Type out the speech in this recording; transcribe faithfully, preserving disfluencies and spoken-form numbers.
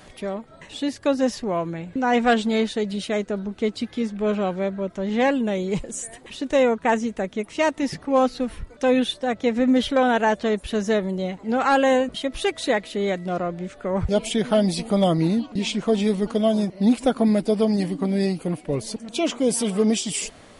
Wszystko ze słomy. Najważniejsze dzisiaj to bukieciki zbożowe, bo to zielne jest. Przy tej okazji takie kwiaty z kłosów, to już takie wymyślone raczej przeze mnie. No ale się przykrzy, jak się jedno robi w koło. Ja przyjechałem z ikonami. Jeśli chodzi o wykonanie, nikt taką metodą nie wykonuje ikon w Polsce. Ciężko jest coś wymyślić